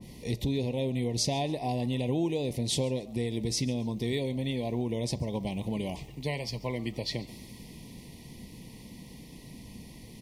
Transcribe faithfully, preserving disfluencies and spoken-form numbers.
Estudios de Radio Universal, a Daniel Arbulo, defensor del vecino de Montevideo. Bienvenido, Arbulo, gracias por acompañarnos. ¿Cómo le va? Muchas gracias por la invitación.